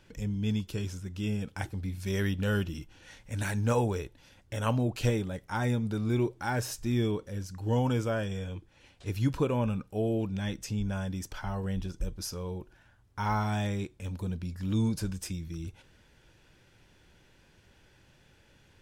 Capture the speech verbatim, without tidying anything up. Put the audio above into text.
In many cases, again, I can be very nerdy, and I know it, and I'm okay. Like, I am the little, I still, as grown as I am, if you put on an old nineteen nineties Power Rangers episode, I am going to be glued to the T V.